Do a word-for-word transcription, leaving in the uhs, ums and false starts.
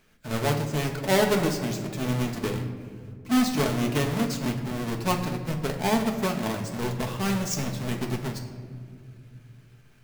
And I want to thank all the listeners for tuning in today. Please join me again next week when we will talk to the people on the front lines and those behind the scenes who make a difference